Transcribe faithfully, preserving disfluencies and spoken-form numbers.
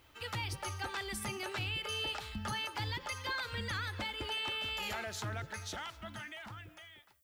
कमल सिंह मेरी कोई गलत काम ना करिए। सड़क छाप